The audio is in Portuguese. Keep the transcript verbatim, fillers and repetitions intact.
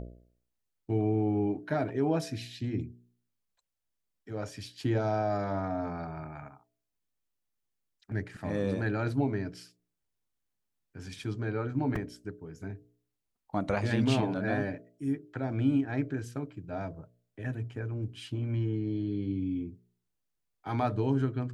O, cara, eu assisti, eu assisti a, como é que fala? Os É, melhores momentos. Assisti os melhores momentos depois, né? contra a Meu irmão, Argentina, né? é, e para mim a impressão que dava era que era um time amador jogando